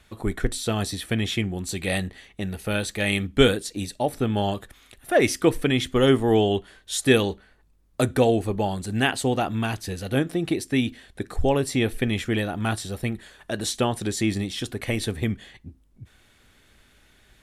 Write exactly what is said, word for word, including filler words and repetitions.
We criticise his finishing once again in the first game, but he's off the mark. A fairly scuffed finish, but overall still a goal for Barnes, and that's all that matters. I don't think it's the, the quality of finish really that matters. I think at the start of the season it's just a case of him